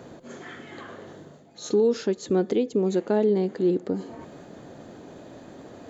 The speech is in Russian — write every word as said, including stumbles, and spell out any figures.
слушать смотреть музыкальные клипы